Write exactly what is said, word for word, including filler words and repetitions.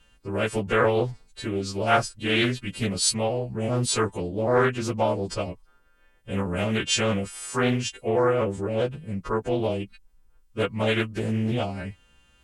The rifle barrel, to his last gaze, became a small, round circle, large as a bottle top, and around it shone a fringed aura of red and purple light that might have been the eye.